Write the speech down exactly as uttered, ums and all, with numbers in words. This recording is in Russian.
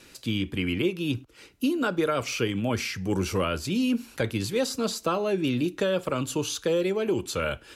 и привилегий и набиравшей мощь буржуазии, как известно, стала Великая Французская революция,